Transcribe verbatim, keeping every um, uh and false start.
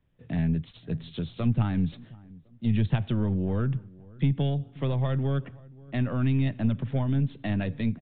And it's it's just sometimes you just have to reward people for the hard work and earning it and the performance. And I think